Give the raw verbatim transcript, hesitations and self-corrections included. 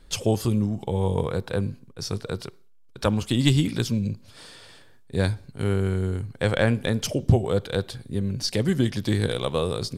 truffet nu, og at, at, altså, at der måske ikke helt er sådan, ja, øh, er, er, en, er en tro på, at, at jamen, skal vi virkelig det her, eller hvad? Altså,